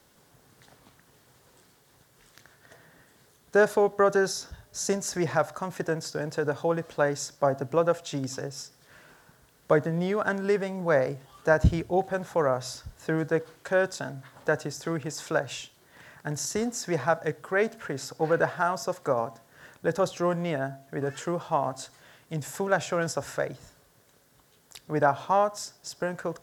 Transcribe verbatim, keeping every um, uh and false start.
Therefore, brothers, since we have confidence to enter the holy place by the blood of Jesus, by the new and living way that he opened for us through the curtain that is through his flesh, and since we have a great priest over the house of God, let us draw near with a true heart in full assurance of faith, with our hearts sprinkled